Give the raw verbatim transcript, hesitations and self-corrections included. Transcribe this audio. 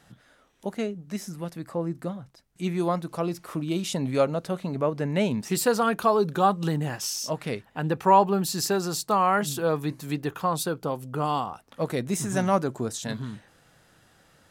Okay, this is what we call it God. If you want to call it creation, we are not talking about the names. He says, I call it godliness. Okay. And the problems, he says, starts uh, with, with the concept of God. Okay, this mm-hmm. is another question. Mm-hmm.